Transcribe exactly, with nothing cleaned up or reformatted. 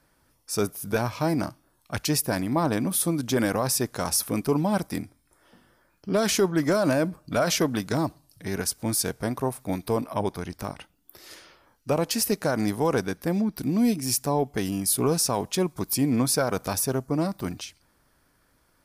să-ți dea haina. Aceste animale nu sunt generoase ca Sfântul Martin." "Le-aș obliga, Neb, le-aș obliga," îi răspunse Pencroff cu un ton autoritar. Dar aceste carnivore de temut nu existau pe insulă sau cel puțin nu se arătaseră până atunci.